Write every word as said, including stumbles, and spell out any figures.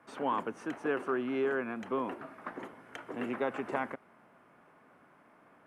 swamp. It sits there for a year and then boom. And you got your tack.